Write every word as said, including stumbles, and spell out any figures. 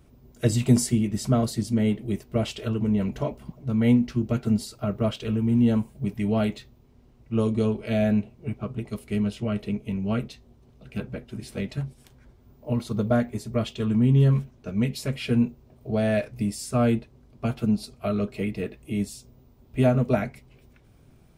As you can see, this mouse is made with brushed aluminum top. The main two buttons are brushed aluminum with the white logo and Republic of Gamers writing in white. I'll get back to this later. Also, the back is brushed aluminum. The mid section where the side buttons are located is piano black.